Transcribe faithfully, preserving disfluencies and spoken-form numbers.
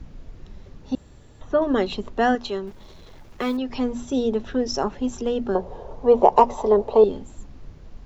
He loved so much Belgium, and you can see the fruits of his labor with the excellent players.